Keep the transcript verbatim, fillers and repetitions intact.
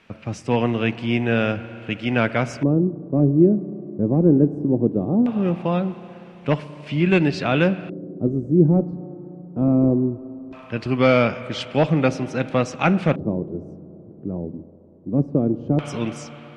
Pastorin Regine, Regina Gassmann war hier. Wer war denn letzte Woche da? Wir fragen. Doch viele, nicht alle. Also sie hat ähm, darüber gesprochen, dass uns etwas anvertraut ist, Glauben. Was für ein Schatz uns